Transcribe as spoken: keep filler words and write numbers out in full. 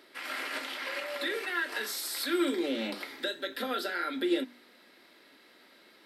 Do not assume that because I'm being